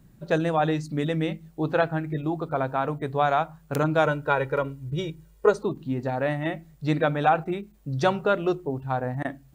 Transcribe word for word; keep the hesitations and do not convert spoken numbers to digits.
चलने वाले इस मेले में उत्तराखंड के लोक कलाकारों के द्वारा रंगारंग कार्यक्रम भी प्रस्तुत किए जा रहे हैं, जिनका मेलार्थी जमकर लुत्फ उठा रहे हैं।